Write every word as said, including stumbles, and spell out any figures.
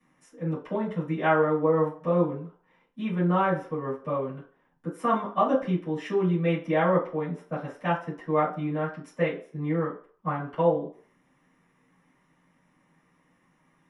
and the point of the arrow were of bone. Even knives were of bone. But some other people surely made the arrow points that are scattered throughout the United States and Europe, I am told.